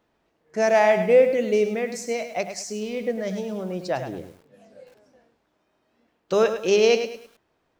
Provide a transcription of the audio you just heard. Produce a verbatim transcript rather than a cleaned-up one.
Credit limit से exceed नहीं होनी चाहिए। तो एक